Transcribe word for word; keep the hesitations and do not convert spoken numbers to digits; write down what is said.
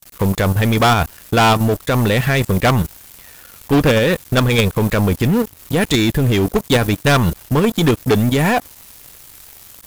không trăm hai mươi ba là một trăm lẻ hai phần trăm. Cụ thể, năm hai nghìn không trăm mười chín, giá trị thương hiệu quốc gia Việt Nam mới chỉ được định giá